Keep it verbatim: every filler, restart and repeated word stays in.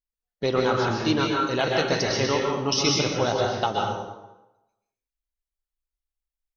Pero en Argentina el arte callejero no siempre fue aceptado.